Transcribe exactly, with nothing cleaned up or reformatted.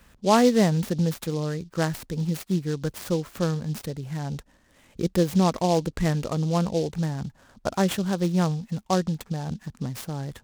"Why then," said Mister Lorry, grasping his eager but so firm and steady hand, "it does not all depend on one old man, but I shall have a young and ardent man at my side."